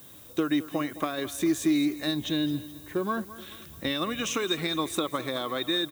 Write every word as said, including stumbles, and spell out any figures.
thirty point five c c engine trimmer. And let me just show you the handle setup I have. I did